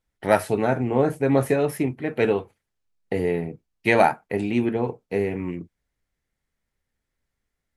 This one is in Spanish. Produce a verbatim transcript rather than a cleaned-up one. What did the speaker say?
razonar no es demasiado simple, pero eh, ¿qué va? El libro em,